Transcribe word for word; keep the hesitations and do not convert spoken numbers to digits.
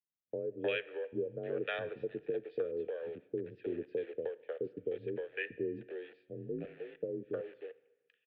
Hello everyone, you are now listening to episode twelve of the Two Little Podcast, hosted by me, Degrees, and me, Fraser.